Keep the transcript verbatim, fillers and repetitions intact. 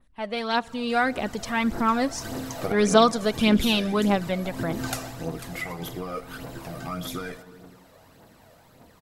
Had they left New York at the time promised, the result of the campaign would have been different. All the controls work. I'm late.